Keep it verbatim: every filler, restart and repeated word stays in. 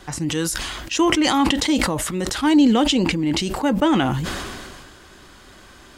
passengers shortly after takeoff from the tiny lodging community Cuevana.